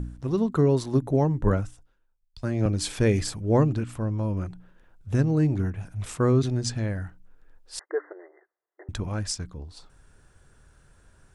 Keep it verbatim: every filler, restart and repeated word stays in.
The little girl's lukewarm breath, playing on his face, warmed it for a moment, then lingered and froze in his hair, stiffening into icicles.